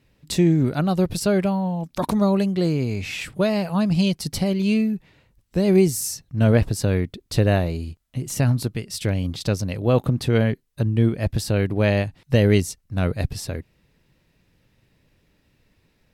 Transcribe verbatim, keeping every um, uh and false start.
to another episode of Rock and Roll English, where I'm here to tell you there is no episode today. It sounds a bit strange, doesn't it? Welcome to a, a new episode where there is no episode.